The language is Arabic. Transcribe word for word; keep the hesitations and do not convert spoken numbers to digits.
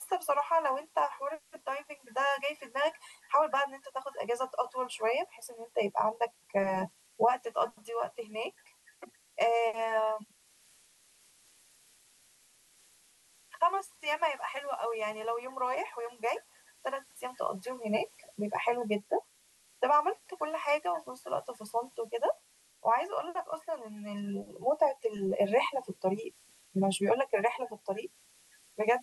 بس بصراحة لو انت حوار الدايفنج ده جاي في دماغك، حاول بقى ان انت تاخد اجازة اطول شوية، بحيث ان انت يبقى عندك آه، وقت تقضي وقت هناك. آه، خمس ايام هيبقى حلو قوي، يعني لو يوم رايح ويوم جاي، ثلاث ايام تقضيهم هناك بيبقى حلو جدا. تبقى عملت كل حاجة وفي نفس الوقت فصلت وكده. وعايزة اقول لك اصلا ان ال- متعة ال- الرحلة في الطريق، مش بيقول لك الرحلة في الطريق بجد